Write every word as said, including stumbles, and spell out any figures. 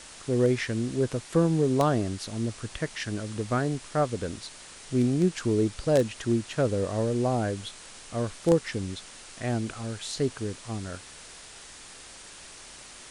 declaration, with a firm reliance on the protection of divine providence, we mutually pledge to each other our lives, our fortunes, and our sacred honor.